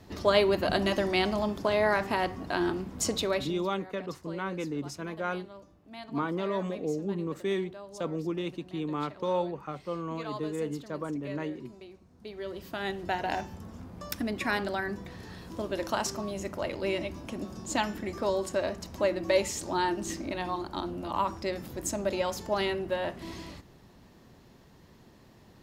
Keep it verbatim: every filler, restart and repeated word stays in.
play with another mandolin player. I've had um, situations where I've got to play with like Senegal ma nyalomo o wurno fewi sabu nguleki ki ma tow ha tolno e degree tabande nay be really fun, but uh, I've been trying to learn a little bit of classical music lately, and it can sound pretty cool to, to play the bass lines, you know, on, on the octave with somebody else playing the